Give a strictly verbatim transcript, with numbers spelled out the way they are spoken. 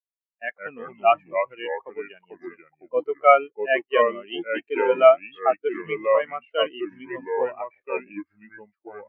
এখনো রাষ্ট্রীয় খবর জানিয়েছে। গতকাল এক জানুয়ারি বিকেলবেলা সাত দশমিক ছয় মাত্রার এই ভূমিকম্প